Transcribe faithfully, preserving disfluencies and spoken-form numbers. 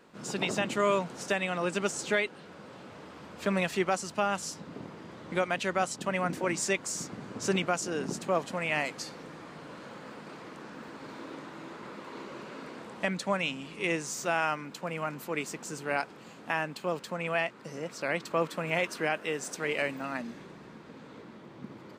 Sydney Central, standing on Elizabeth Street, filming a few buses pass. We've got Metro Bus twenty-one forty-six, Sydney Buses twelve twenty-eight. M twenty is um, twenty-one forty-six's route, and twelve twenty-eight, sorry, twelve twenty-eight's route is three oh nine.